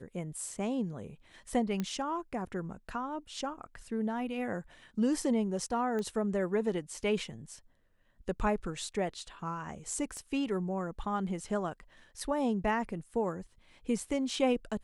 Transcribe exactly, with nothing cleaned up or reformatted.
insanely, sending shock after macabre shock through night air, loosening the stars from their riveted stations. The piper stretched high, six feet or more upon his hillock, swaying back and forth, his thin shape a